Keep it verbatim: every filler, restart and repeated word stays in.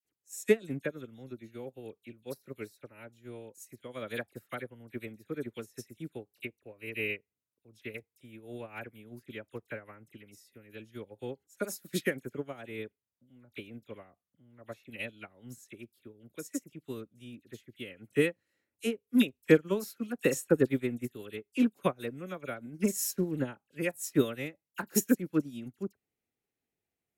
Se all'interno del mondo di gioco il vostro personaggio si trova ad avere a che fare con un rivenditore di qualsiasi tipo che può avere oggetti o armi utili a portare avanti le missioni del gioco, sarà sufficiente trovare una pentola, una bacinella, un secchio, un qualsiasi tipo di recipiente e metterlo sulla testa del rivenditore, il quale non avrà nessuna reazione a questo tipo di input.